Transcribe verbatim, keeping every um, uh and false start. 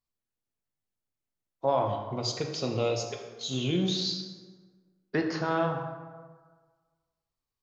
Boah, was gibt's denn da? Es gibt süß, bitter,